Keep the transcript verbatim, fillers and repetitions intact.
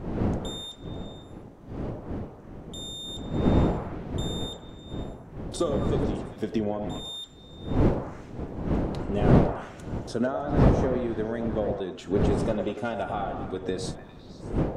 So fifty, fifty-one. Now, so now I'm going to show you the ring voltage, which is going to be kind of hard with this.